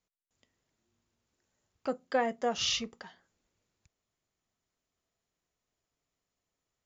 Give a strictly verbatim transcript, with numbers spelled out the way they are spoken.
какая то ошибка